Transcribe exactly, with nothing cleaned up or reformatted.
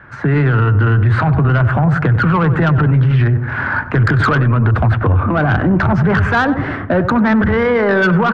C'est euh, de, du centre de la France qui a toujours été un peu négligé, quels que soient les modes de transport. Voilà, une transversale euh, qu'on aimerait euh, voir